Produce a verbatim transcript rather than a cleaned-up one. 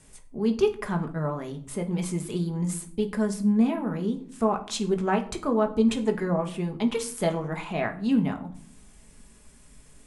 "We did come early," said Missus Eames, "because Mary thought she would like to go up into the girls' room and just settle her hair, you know."